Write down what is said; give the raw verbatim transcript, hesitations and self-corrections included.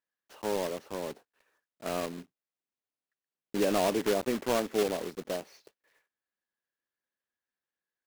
That's hard, that's hard. Um, yeah, no, I'd agree. I think Prime Fortnite was the best.